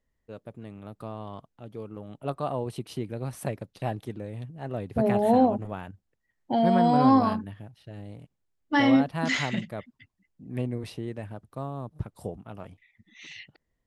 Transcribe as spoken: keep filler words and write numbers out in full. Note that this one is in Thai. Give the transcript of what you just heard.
เกลือแป๊บหนึ่งแล้วก็เอาโยนลงแล้วก็เอาฉีกๆแล้วก็ใส่กับจานกินเลยอร่อยดีโอผักกาดขาว้หวานอ๋ๆไม่มันมันหอวานๆนะครับใช่แต่ไม่ว่าถ้าทำกับเมนูชีสนะครับก็ผักโขมอร่อย